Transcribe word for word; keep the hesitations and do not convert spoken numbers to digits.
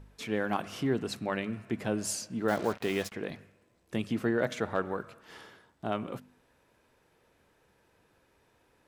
yesterday are not here this morning because you were at work day yesterday. Thank you for your extra hard work. Um,